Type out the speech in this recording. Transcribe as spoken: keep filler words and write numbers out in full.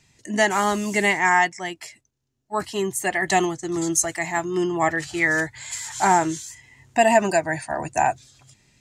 Then I'm going to add like workings that are done with the moons. Like I have moon water here, um, but I haven't got very far with that.